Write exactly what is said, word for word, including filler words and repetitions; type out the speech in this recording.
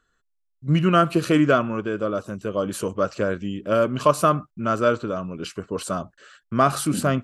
میدونم که خیلی در مورد عدالت انتقالی صحبت کردی، میخواستم نظرتو در موردش بپرسم، مخصوصا